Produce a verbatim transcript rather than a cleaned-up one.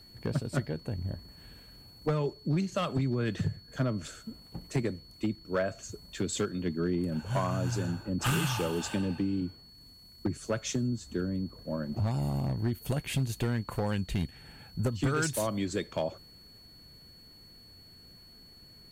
I guess that's a good thing here. Well, we thought we would kind of take a deep breath to a certain degree and pause, and, and today's show is going to be Reflections During Quarantine. Ah, Reflections During Quarantine. The Cue birds. The spa music, Paul.